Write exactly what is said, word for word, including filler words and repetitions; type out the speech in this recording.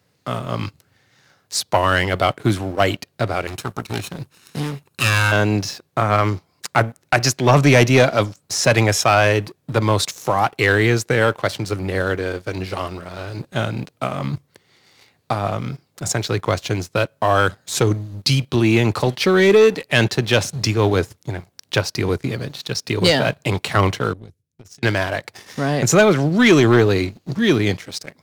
um, sparring about who's right about interpretation. Mm. And um, I I just love the idea of setting aside the most fraught areas there, questions of narrative and genre, and, and um, um, essentially questions that are so deeply enculturated, and to just deal with, you know, just deal with the image, just deal with yeah. that encounter with the cinematic. Right. And so that was really, really, really interesting.